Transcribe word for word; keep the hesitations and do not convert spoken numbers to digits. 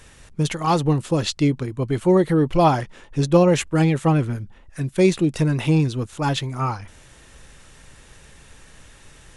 Mister Osborne flushed deeply, but before he could reply, his daughter sprang in front of him and faced Lieutenant Haynes with flashing eye.